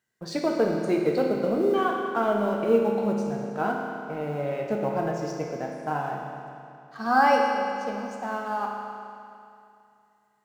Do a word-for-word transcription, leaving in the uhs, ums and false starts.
お仕事についてちょっとどんなあの英語コーチなのか、えーちょっとお話ししてください。はい、お待たせしました。